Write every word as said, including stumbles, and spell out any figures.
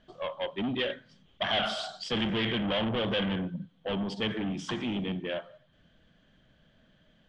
uh, of India, perhaps celebrated longer than in almost every city in India.